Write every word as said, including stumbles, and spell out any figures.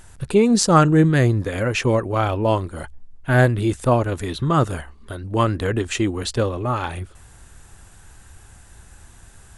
The king's son remained there a short while longer, and he thought of his mother, and wondered if she were still alive.